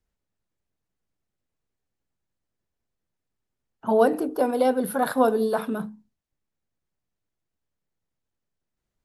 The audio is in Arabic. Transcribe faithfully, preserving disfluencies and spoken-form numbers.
هو انت بتعمليها بالفراخ ولا باللحمة؟